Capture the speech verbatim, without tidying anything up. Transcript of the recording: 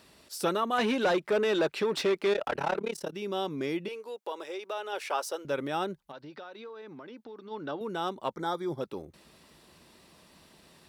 સનામાહી લાઇકને લખ્યું છે કે અઢારમી સદીમાં મેઈડિંગુ પમહેઇબાના શાસન દરમિયાન અધિકારીઓએ મણિપુરનું નવું નામ અપનાવ્યું હતું.